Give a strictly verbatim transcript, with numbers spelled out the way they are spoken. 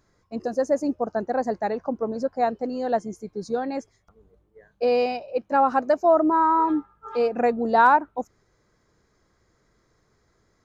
Entonces es importante resaltar el compromiso que han tenido las instituciones, eh, trabajar de forma eh, regular,